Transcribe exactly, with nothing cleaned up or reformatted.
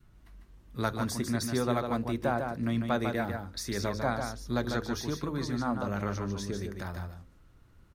La consignació de la quantitat no impedirà, si és el cas, l'execució provisional de la resolució dictada.